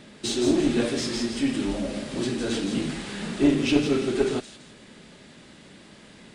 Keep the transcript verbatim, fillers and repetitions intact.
Il a fait ses études aux États-Unis et je peux peut-être